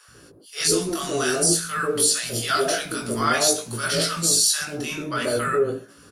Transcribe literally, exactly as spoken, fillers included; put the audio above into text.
Hazelton lends her psychiatric advice to questions sent in by her